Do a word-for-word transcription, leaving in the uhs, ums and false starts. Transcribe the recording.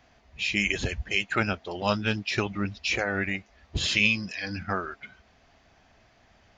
She is a patron of the London children's charity Seen and Heard.